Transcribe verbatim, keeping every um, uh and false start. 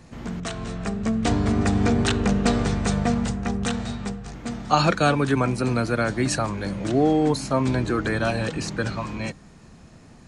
आखिरकार मुझे मंजिल नज़र आ गई सामने, वो सामने जो डेरा है इस पर हमने